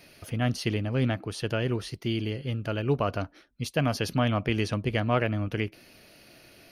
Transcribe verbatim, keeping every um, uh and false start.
Finantsiline võimekus seda elustiili endale lubada, mis tänases maailmapildis on pigem arenenud riik.